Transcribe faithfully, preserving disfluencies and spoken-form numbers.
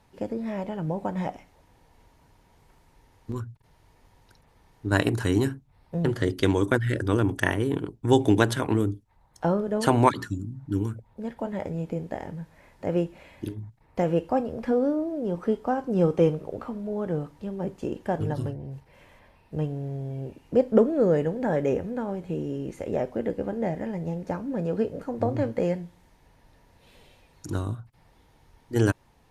Cái thứ hai đó là mối quan hệ. Đúng rồi. Và em thấy nhá, Ừ. em thấy cái mối quan hệ nó là một cái vô cùng quan trọng luôn Ừ, đúng. trong mọi thứ. Đúng rồi. Nhất quan hệ nhì tiền tệ mà. Tại vì Đúng, tại vì có những thứ nhiều khi có nhiều tiền cũng không mua được, nhưng mà chỉ cần đúng là rồi. mình mình biết đúng người, đúng thời điểm thôi thì sẽ giải quyết được cái vấn đề rất là nhanh chóng, mà nhiều khi cũng không tốn Đúng rồi. thêm tiền. Đó, nên là